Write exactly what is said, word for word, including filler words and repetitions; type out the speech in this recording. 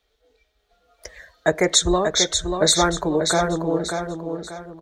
Aquests blocs es van col·locar damunt